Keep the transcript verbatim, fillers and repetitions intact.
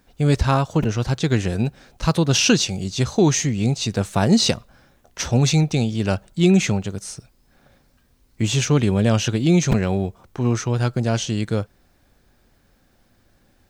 因为他或者说他这个人他做的事情以及后续引起的反响，重新定义了英雄这个词。与其说李文亮是个英雄人物，不如说他更加是一个